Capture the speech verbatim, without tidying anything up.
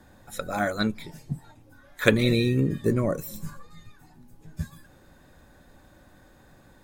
half of Ireland, Connainty the north.